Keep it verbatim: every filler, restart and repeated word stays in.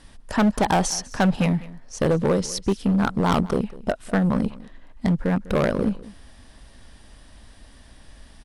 "Come to us, come here," said a voice, speaking not loudly, but firmly and peremptorily.